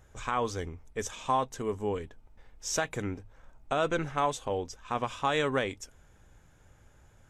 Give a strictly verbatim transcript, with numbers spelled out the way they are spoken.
housing is hard to avoid. Second, urban households have a higher rate